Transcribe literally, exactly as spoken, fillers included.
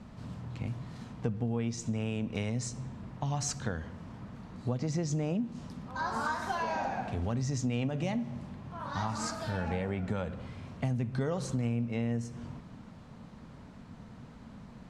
Okay. The boy's name is Oscar. What is his name? Oscar. Okay, what is his name again? Oscar. Oscar. Very good. And the girl's name is